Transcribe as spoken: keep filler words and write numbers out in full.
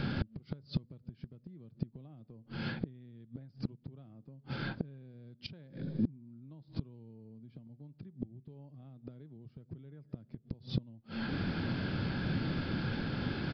un processo partecipativo, articolato e ben strutturato, eh, c'è il nostro, diciamo, contributo a dare voce a quelle realtà che possono